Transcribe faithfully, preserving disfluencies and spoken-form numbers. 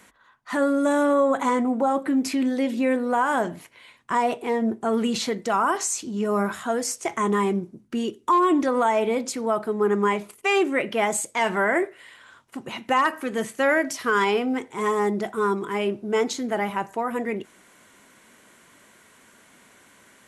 Hello and welcome to Live Your Love. I am Alicia Doss, your host, and I am beyond delighted to welcome one of my favorite guests ever, back for the third time. And um, I mentioned that I have four hundred